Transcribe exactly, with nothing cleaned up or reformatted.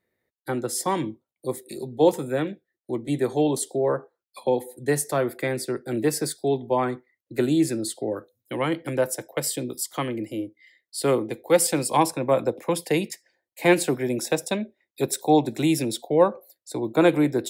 and the sum of both of them would be the whole score of this type of cancer, and this is called by Gleason score, all right? And that's a question that's coming in here. So the question is asking about the prostate cancer grading system. It's called the Gleason score. So we're gonna grade the